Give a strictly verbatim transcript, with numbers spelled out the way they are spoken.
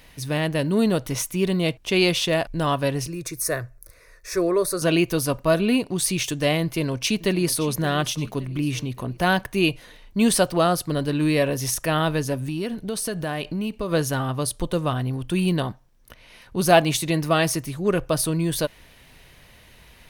izvede nujno testiranje, če je še nove različice. Šolo so za leto zaprli, vsi študenti in učitelji so označeni kot bližnji kontakti. New South Wales pa nadaljuje raziskave za vir, do sedaj ni povezava s potovanjem v tujino. V zadnjih štiriindvajsetih urah pa so v New South